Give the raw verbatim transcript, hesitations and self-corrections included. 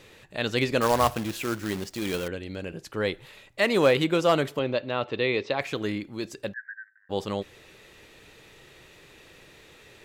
And it's like he's going to run off and do surgery in the studio there at any minute. It's great. Anyway, he goes on to explain that now today it's actually, it's at levels and